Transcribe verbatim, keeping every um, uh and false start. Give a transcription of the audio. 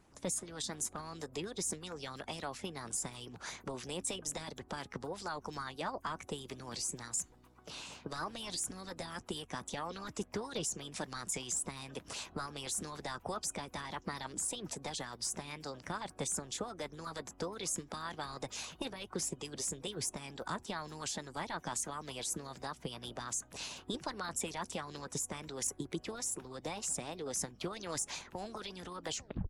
Atvesaļošanas fonda divdesmit miljonu eiro finansējumu. Būvniecības darbi parka būvlaukumā jau aktīvi norisinās. Valmieras novadā tiek atjaunoti turisma informācijas stendi. Valmieras novadā kopskaitā ir apmēram simt dažādu stendu un kartes, un šogad novada turisma pārvalde ir veikusi divdesmit divu stendu atjaunošanu vairākās Valmieras novada apvienībās. Informācija ir atjaunota stendos Ipiķos, Lodē, Sēļos un Ķoņos, Unguriņu robežu